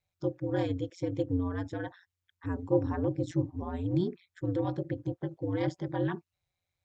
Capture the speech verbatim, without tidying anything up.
তো পুরা এদিক সেদিক নড়াচড়া। ভাগ্য ভালো কিছু হয়নি। সুন্দর মতো পিকনিকটা করে আসতে পারলাম।